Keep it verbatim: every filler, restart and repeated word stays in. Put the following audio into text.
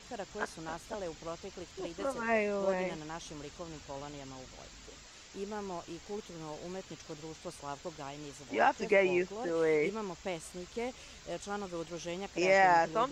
koje su nastale u proteklih trideset godina na našim likovnim kolonijama u Vojku. Imamo i kulturno-umetničko društvo Slavko Gajin iz Vojke, folklor. Imamo pesnike, članove udruženja kreativnih ljudi